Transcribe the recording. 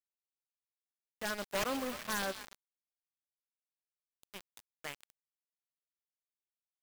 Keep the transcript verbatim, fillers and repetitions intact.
Down the bottom we have